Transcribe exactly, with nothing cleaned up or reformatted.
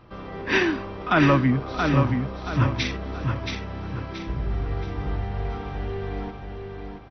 I love you. I love you. I love you.